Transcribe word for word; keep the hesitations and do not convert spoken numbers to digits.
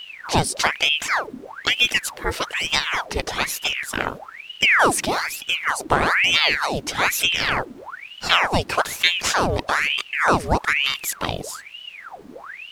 Just checking. I think it's perfectly out to testing, so these gas ears barely testing out how they could function of weapon space.